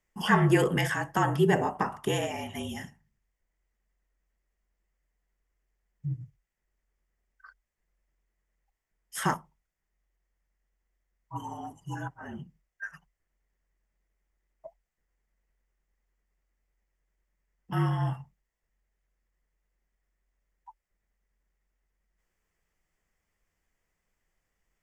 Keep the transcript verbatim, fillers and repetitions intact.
ทำเยอะไหมคะตอนที่แบบว่าปรับแก้อะไรเงี้ยค่ะอ๋ออ่า